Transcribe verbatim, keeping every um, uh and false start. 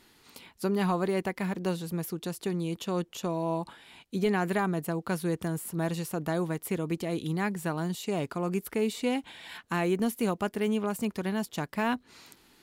Zo mňa hovorí aj taká hrdosť, že sme súčasťou niečo, čo ide nad rámec a ukazuje ten smer, že sa dajú veci robiť aj inak, zelenšie a ekologickejšie. A jedno z tých opatrení vlastne, ktoré nás čaká,